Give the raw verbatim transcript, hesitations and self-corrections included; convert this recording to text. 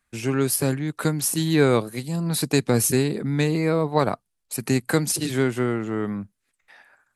Je le salue comme si euh, rien ne s'était passé, mais euh, voilà, c'était comme si je, je, je,